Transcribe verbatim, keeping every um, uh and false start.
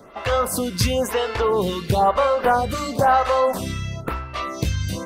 Canso dizendo gobble, gobble, gobble.